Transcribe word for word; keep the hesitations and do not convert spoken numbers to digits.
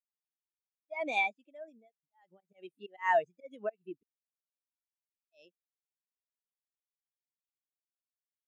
Dumbass, you can only milk the dog once every few hours. It doesn't work if you... Okay.